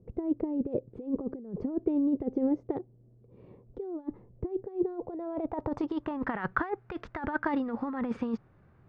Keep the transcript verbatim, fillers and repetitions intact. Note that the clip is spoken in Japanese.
大会で全国の頂点に立ちました。今日は大会が行われた栃木県から帰ってきたばかりの誉選手。